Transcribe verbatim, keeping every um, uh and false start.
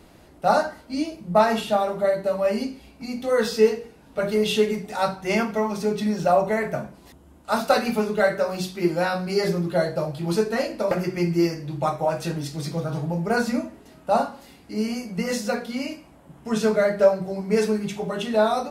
tá? E baixar o cartão aí e torcer para que ele chegue a tempo para você utilizar o cartão. As tarifas do cartão em espelho é a mesma do cartão que você tem, então vai depender do pacote de serviço que você contratou com o Banco Brasil, tá? E desses aqui, por seu cartão com o mesmo limite compartilhado,